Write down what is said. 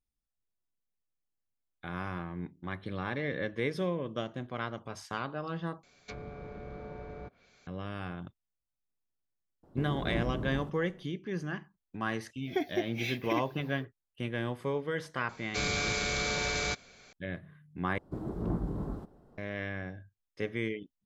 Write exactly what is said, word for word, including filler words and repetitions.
A McLaren, é, desde o, da temporada passada, ela já, ela, não, ela ganhou por equipes, né? Mas que é individual, quem ganhou, quem ganhou foi o Verstappen ainda, né? É, mas é, teve.